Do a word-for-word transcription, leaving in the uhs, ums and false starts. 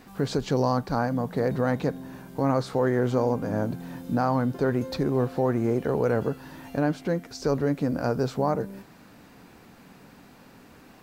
for such a long time. Okay, I drank it when I was four years old, and now I'm thirty-two or forty-eight or whatever, and I'm drink, still drinking uh, this water.